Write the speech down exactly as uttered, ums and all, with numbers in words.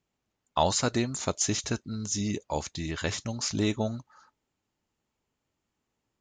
Außerdem verzichteten sie auf die Rechnungslegung.